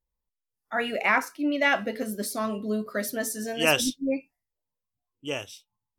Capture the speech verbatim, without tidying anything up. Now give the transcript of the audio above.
Are you asking me that because the song Blue Christmas is in this yes. movie? Yes.